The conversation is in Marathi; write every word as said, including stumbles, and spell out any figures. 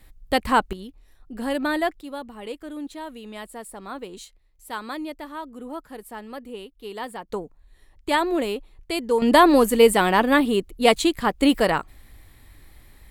तथापि, घरमालक किंवा भाडेकरूंच्या विम्याचा समावेश सामान्यतः गृहखर्चांमध्ये केला जातो, त्यामुळे ते दोनदा मोजले जाणार नाहीत याची खात्री करा.